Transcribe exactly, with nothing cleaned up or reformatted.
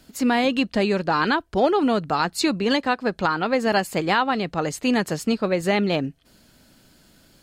Egipta i Jordana ponovno odbacio bile kakve planove za raseljavanje Palestinaca s njihove zemlje.